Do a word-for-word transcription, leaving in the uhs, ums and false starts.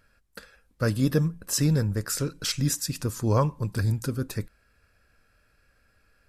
Bei jedem Szenenwechsel schließt sich der Vorhang und dahinter wird hell.